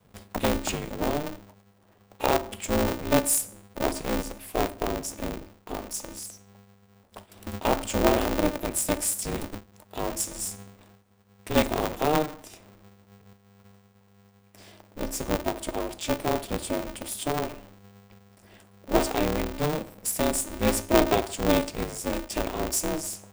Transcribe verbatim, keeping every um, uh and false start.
G one, up to, let's, what is five pounds in ounces, up to one hundred sixty ounces. Click on add. Let's go back to our checkout, return to store. What I will do, since this product weight is uh, ten ounces,